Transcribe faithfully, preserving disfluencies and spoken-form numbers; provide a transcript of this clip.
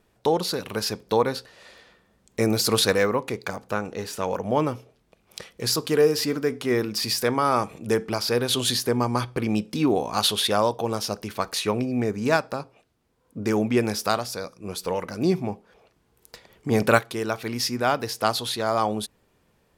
catorce receptores en nuestro cerebro que captan esta hormona. Esto quiere decir de que el sistema del placer es un sistema más primitivo, asociado con la satisfacción inmediata de un bienestar hacia nuestro organismo, mientras que la felicidad está asociada a un